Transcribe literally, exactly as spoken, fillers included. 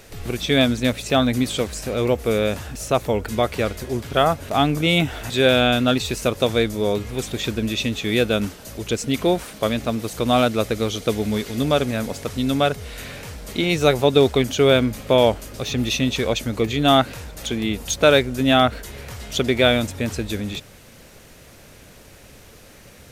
Wróciłem z nieoficjalnych mistrzostw Europy Suffolk Backyard Ultra w Anglii, gdzie na liście startowej było dwieście siedemdziesiąt jeden uczestników. Pamiętam doskonale, dlatego że to był mój numer, miałem ostatni numer. I zawody ukończyłem po osiemdziesięciu ośmiu godzinach, czyli czterech dniach, przebiegając pięćset dziewięćdziesiąt.